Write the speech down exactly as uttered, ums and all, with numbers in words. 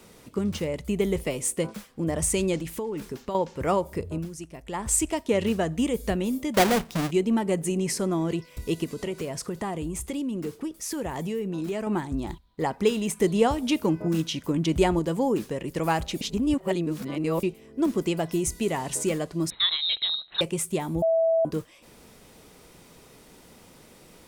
I concerti delle feste, una rassegna di folk, pop, rock e musica classica che arriva direttamente dall'archivio di Magazzini Sonori e che potrete ascoltare in streaming qui su Radio Emilia Romagna. La playlist di oggi, con cui ci congediamo da voi per ritrovarci non poteva che ispirarsi all'atmosfera che stiamo